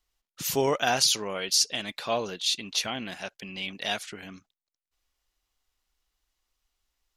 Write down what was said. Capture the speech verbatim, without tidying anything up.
Four asteroids and a college in China have been named after him.